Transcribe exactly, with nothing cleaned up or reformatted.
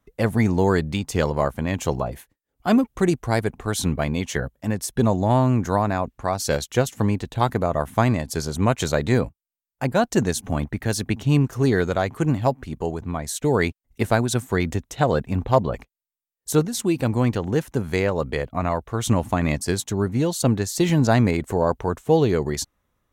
every lurid detail of our financial life. I'm a pretty private person by nature, and it's been a long, drawn-out process just for me to talk about our finances as much as I do. I got to this point because it became clear that I couldn't help people with my story if I was afraid to tell it in public. So this week I'm going to lift the veil a bit on our personal finances to reveal some decisions I made for our portfolio recently.